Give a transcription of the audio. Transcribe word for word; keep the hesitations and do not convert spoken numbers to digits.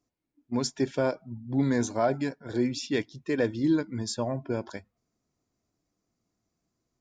Mostefa Boumezrag réussit à quitter la ville mais se rend peu après.